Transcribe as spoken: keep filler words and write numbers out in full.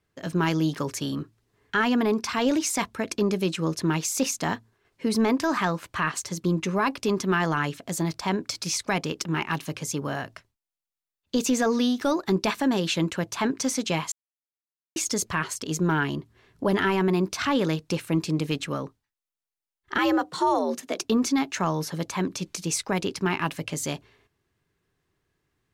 of my legal team. I am an entirely separate individual to my sister, whose mental health past has been dragged into my life as an attempt to discredit my advocacy work. It is illegal and defamation to attempt to suggest my sister's past is mine, when I am an entirely different individual. I am appalled that internet trolls have attempted to discredit my advocacy